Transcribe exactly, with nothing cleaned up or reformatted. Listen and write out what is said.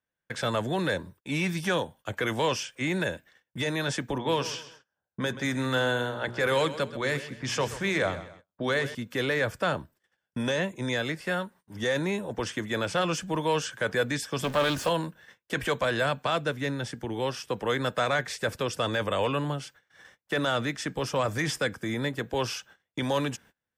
Θα ξαναβγούνε οι ίδιο ακριβώς είναι. Βγαίνει ένας υπουργός με την ε, ακεραιότητα που έχει, τη σοφία που έχει και λέει αυτά. Ναι, είναι η αλήθεια, βγαίνει όπως είχε βγει ένας άλλος υπουργός, κάτι αντίστοιχο στο παρελθόν και πιο παλιά. Πάντα βγαίνει ένας υπουργός το πρωί να ταράξει και αυτό στα νεύρα όλων μας και να δείξει πόσο αδίστακτη είναι και πως η μόνη